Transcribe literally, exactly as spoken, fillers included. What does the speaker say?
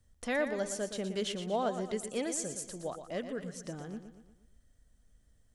Terrible as such ambition was, it is innocence to what Edward has done.